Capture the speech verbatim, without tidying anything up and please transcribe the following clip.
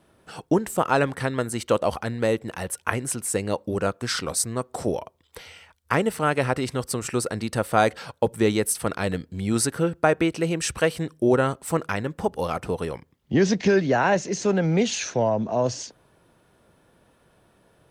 Und vor allem kann man sich dort auch anmelden als Einzelsänger oder geschlossener Chor. Eine Frage hatte ich noch zum Schluss an Dieter Falk, ob wir jetzt von einem Musical bei Bethlehem sprechen oder von einem Poporatorium. Musical, ja, es ist so eine Mischform aus